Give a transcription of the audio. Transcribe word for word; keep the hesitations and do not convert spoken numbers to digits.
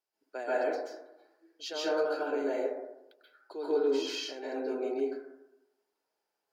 Bert, Jean-Carrier, Coluche and Dominique,